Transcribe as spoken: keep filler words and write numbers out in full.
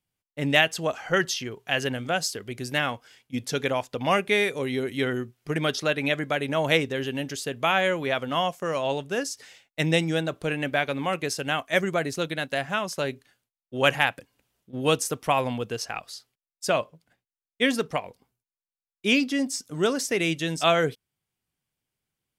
And that's what hurts you as an investor, because now you took it off the market, or you're, you're pretty much letting everybody know, hey, there's an interested buyer, we have an offer, all of this. And then you end up putting it back on the market. So now everybody's looking at that house like, what happened? What's the problem with this house? So here's the problem. Agents, real estate agents are